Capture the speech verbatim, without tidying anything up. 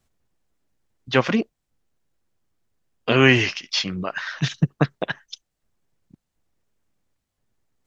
Joffrey. Uy, qué chimba.